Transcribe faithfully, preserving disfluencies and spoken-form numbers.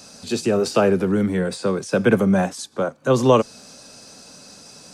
just the other side of the room here, so it's a bit of a mess, but there was a lot of